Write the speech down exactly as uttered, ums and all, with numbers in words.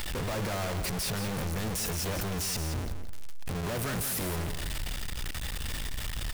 but by God concerning events as yet unseen. In reverent fear,